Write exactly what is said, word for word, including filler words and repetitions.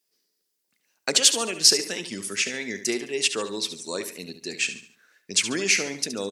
I just wanted to say thank you for sharing your day-to-day struggles with life and addiction. It's reassuring to know